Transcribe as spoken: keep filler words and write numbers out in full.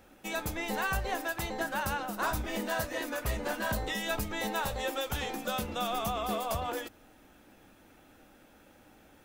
Y a mí nadie me brinda nada, a mí nadie me brinda nada, y a mí nadie me brinda nada.